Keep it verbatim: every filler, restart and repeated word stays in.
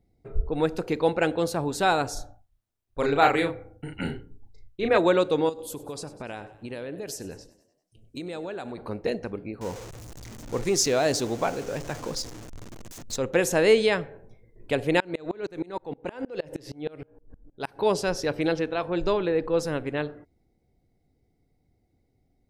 como estos que compran cosas usadas por el barrio. Y mi abuelo tomó sus cosas para ir a vendérselas. Y mi abuela muy contenta porque dijo, por fin se va a desocupar de todas estas cosas. Sorpresa de ella, que al final mi abuelo terminó comprándole a este señor las cosas y al final se trajo el doble de cosas al final.